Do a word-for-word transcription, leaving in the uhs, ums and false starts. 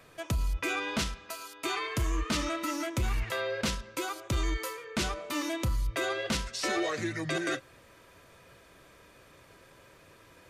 So I hit him with